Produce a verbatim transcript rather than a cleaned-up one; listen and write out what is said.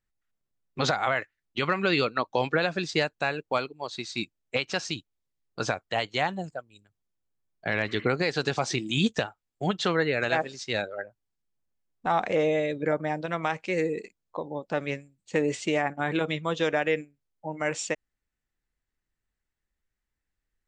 O sea, a ver, yo por ejemplo digo, no, compra la felicidad tal cual como si, sí, hecha así. O sea, te allana el camino. ¿Verdad? Yo creo que eso te facilita mucho para llegar a la Claro. felicidad, ¿verdad? No, eh, bromeando nomás que, como también se decía, no es lo mismo llorar en un Mercedes